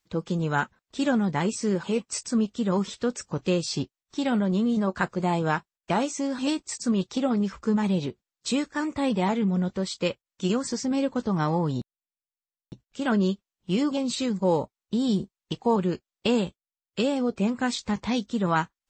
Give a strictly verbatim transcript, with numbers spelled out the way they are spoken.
時には、キロの代数平包みキロを一つ固定し、キロの任意の拡大は、代数平包みキロに含まれる中間体であるものとして、議を進めることが多い。キロに有限集合 E イコール A。A を転化した対キロは、